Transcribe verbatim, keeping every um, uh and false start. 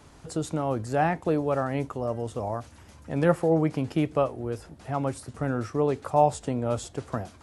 Lets us know exactly what our ink levels are, and therefore we can keep up with how much the printer is really costing us to print.